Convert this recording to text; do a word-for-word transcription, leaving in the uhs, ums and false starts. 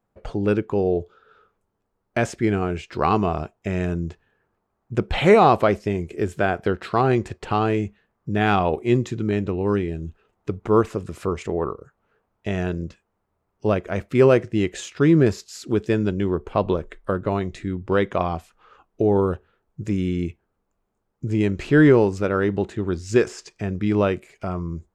political espionage drama. And the payoff, I think, is that they're trying to tie now into The Mandalorian the birth of the First Order. And like, I feel like the extremists within the New Republic are going to break off, or the the Imperials that are able to resist and be like um,